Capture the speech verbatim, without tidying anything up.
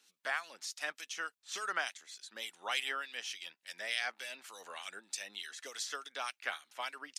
balanced temperature. Serta mattresses made right here in Michigan, and they have been for over one hundred ten years. Go to Serta dot com. Find a retail